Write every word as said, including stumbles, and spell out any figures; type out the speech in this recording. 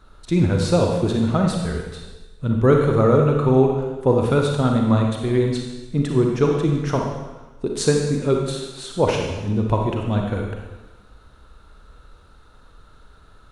Steen herself was in high spirits, and broke of her own accord, for the first time in my experience, into a jolting trot that sent the oats swashing in the pocket of my coat.